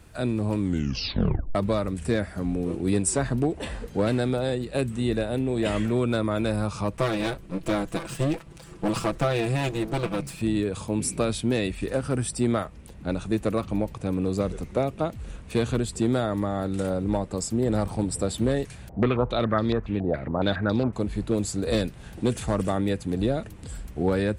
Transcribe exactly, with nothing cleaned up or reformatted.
أنهم عبارة متاعهم وينسحبوا، وأنا ما يؤدي إلى أنه يعملون معناها خطايا متاع تأخير. والخطايا هذه بلغت في خمسة عشر ماي في آخر اجتماع، أنا خذيت الرقم وقتها من وزارة الطاقة، في آخر اجتماع مع المعتصمين نهار خمسة عشر ماي بلغت أربعمائة مليار. معناها احنا ممكن في تونس الآن ندفع أربعمائة مليار ويت